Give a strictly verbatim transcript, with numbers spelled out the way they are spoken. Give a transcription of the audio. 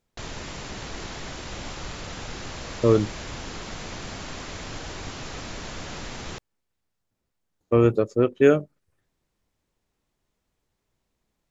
قول. قارة أفريقيا.